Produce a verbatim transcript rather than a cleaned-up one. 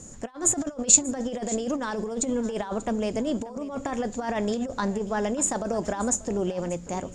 గ్రామసభలో machine Bhagiratha నీరు నాలుగు రోజుల నుండి రావటం లేదని బోరు మోటార్ల ద్వారా నీళ్లు అందివ్వాలని సభలో గ్రామస్తులు లేవనెత్తారు.